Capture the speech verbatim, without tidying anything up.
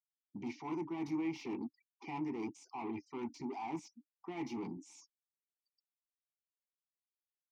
Before the graduation, candidates are referred to as graduands.